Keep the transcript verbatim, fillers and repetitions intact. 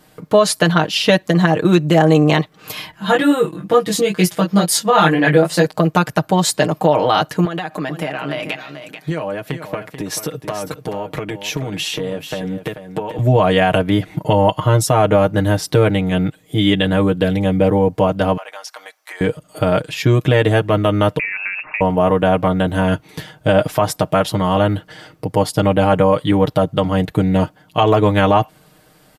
posten har skött den här utdelningen. Har du, Pontus Nyqvist, fått något svar nu när du har försökt kontakta posten och kolla att hur man där kommenterar läget? Ja, jag fick faktiskt tag på produktionschefen Teppo Vuojärvi, och han sa då att den här störningen i den här utdelningen beror på att det har varit ganska mycket uh, sjukledighet bland annat. Var där bland den här uh, fasta personalen på posten, och det har då gjort att de har inte kunnat alla gånger lappa